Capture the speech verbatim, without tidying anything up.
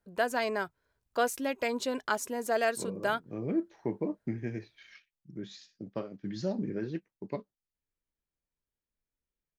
सुद्दां जायना. कसलें टेन्शन आसलें जाल्यार सुद्दां Heu, bah, ouais, pourquoi pas? Mais je ça me paraît un peu bizarre, mais vas-y, pourquoi pas?